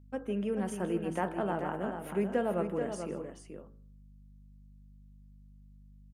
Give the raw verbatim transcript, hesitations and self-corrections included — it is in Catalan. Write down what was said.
tingui una salinitat elevada fruit de l'evaporació.